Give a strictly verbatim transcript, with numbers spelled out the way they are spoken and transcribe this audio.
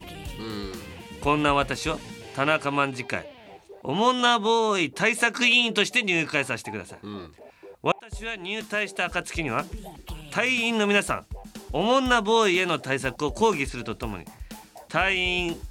うん、こんな私を田中卍会おもんなボーイ対策委員として入会させてください、うん、私は入隊した暁には隊員の皆さんおもんなボーイへの対策を講義するとともに隊員